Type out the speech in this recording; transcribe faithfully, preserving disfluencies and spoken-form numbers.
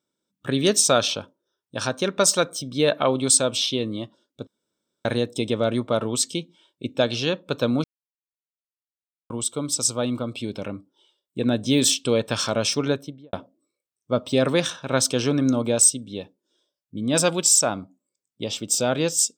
Привет, Саша. Я хотел послать тебе аудиосообщение, потому что я редко говорю по-русски, и также потому что я на русском со своим компьютером. Я надеюсь, что это хорошо для тебя. Во-первых, расскажу немного о себе. Меня зовут Сам. Я швейцарец